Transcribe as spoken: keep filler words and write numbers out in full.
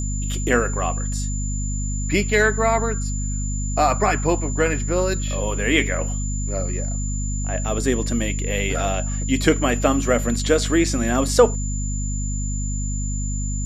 Eric Roberts. Peak Eric Roberts? Uh, probably Pope of Greenwich Village. Oh, there you go. Oh, yeah. I, I was able to make a uh, You Took My Thumbs reference just recently, and I was so